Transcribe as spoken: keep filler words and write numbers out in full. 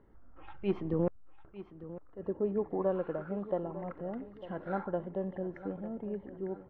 Piece दूँगा piece दूँगा। तो देखो ये कूड़ा लकड़ा है, इनका लामत है, छाटना पड़ा है डंठल से है। और ये जो